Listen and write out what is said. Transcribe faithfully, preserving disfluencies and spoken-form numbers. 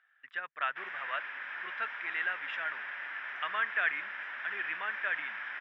च्या प्रादुर्भावात पृथक केलेला विषाणू अमांटाडिन आणि रिमांटाडिन